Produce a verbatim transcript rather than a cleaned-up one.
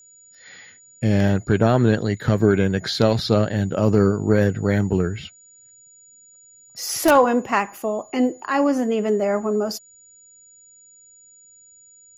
and predominantly covered in Excelsa and other red ramblers. So impactful. And I wasn't even there when most